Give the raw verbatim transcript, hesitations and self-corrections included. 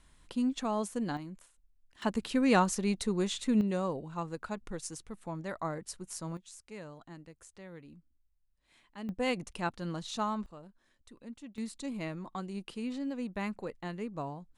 King Charles the Ninth had the curiosity to wish to know how the cut-purses performed their arts with so much skill and dexterity, and begged Captain La Chambre to introduce to him, on the occasion of a banquet and a ball,